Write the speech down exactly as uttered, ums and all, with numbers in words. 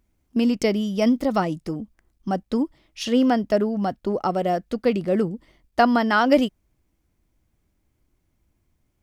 military ಯಂತ್ರವಾಯಿತು, ಮತ್ತು ಶ್ರೀಮಂತರು ಮತ್ತು ಅವರ ತುಕಡಿಗಳು ತಮ್ಮ ನಾಗರಿಕ